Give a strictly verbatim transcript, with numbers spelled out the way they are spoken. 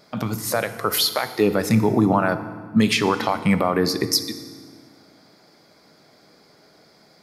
empathetic perspective, I think what we want to make sure we're talking about is it's,